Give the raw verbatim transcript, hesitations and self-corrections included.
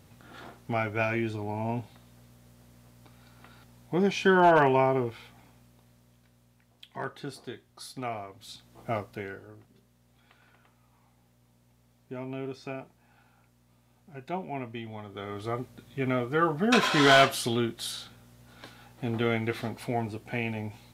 my values along. Well, there sure are a lot of artistic snobs out there. Y'all notice that? I don't want to be one of those. I'm, you know, there are very few absolutes in doing different forms of painting.